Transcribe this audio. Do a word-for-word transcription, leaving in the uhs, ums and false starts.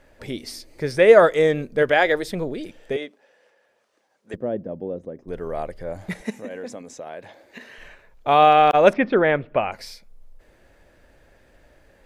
piece because they are in their bag every single week. They they probably double as like Literotica writers on the side. Uh, let's get to Rams Bucks.